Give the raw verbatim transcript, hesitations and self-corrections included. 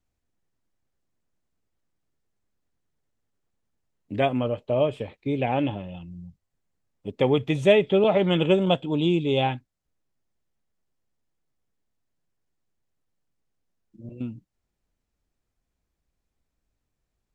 لا ما رحتهاش، احكي لي عنها يعني. انت وانت ازاي تروحي من غير ما تقولي لي يعني؟ مم.